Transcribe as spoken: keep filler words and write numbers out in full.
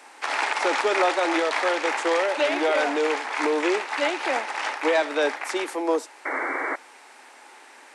So good luck on your further tour Thank and your you. new movie. Thank you. We have the tea from Mus